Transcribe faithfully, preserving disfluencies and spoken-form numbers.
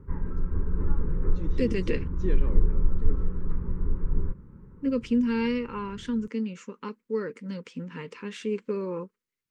具体对对对，介绍一下吗？这个平台。那个平台啊，上次跟你说 Upwork 那个平台，它是一个